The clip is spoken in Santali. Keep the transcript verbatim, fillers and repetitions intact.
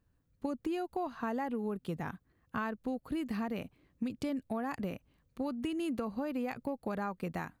ᱯᱟᱹᱛᱭᱟᱹᱣ ᱠᱚ ᱦᱟᱞᱟ ᱨᱩᱣᱟᱹᱲ ᱠᱮᱫᱟ ᱟᱨ ᱯᱩᱠᱷᱨᱤ ᱫᱷᱟᱨᱮ ᱢᱤᱫᱴᱟᱝ ᱚᱲᱟᱜ ᱨᱮ ᱯᱚᱫᱫᱤᱱᱤ ᱫᱚᱦᱚᱭ ᱨᱮᱭᱟᱜ ᱠᱚ ᱠᱚᱨᱟᱣ ᱠᱮᱫᱟ ᱾